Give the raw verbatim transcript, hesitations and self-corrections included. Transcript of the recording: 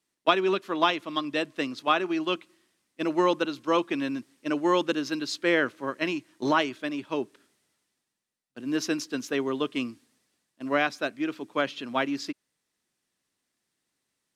Why do we look for life among dead things? Why do we look in a world that is broken and in a world that is in despair for any life, any hope? But in this instance, they were looking and were asked that beautiful question, why do you seek?